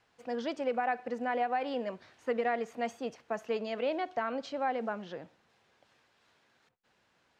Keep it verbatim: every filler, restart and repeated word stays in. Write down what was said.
Местных жителей барак признали аварийным, собирались сносить. В последнее время там ночевали бомжи.